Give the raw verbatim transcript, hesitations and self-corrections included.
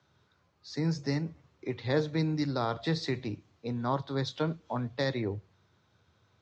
Since then, it has been the largest city in northwestern Ontario.